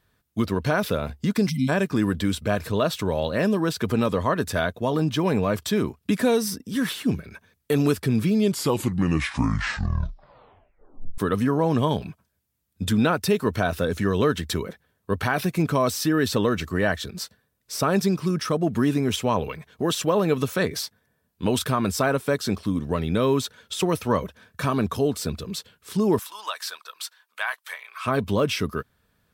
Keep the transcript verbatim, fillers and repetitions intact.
With Repatha, you can dramatically reduce bad cholesterol and the risk of another heart attack while enjoying life too, because you're human. And with convenient self-administration of your own home. Do not take Repatha if you're allergic to it. Repatha can cause serious allergic reactions. Signs include trouble breathing or swallowing, or swelling of the face. Most common side effects include runny nose, sore throat, common cold symptoms, flu or flu-like symptoms, back pain, high blood sugar,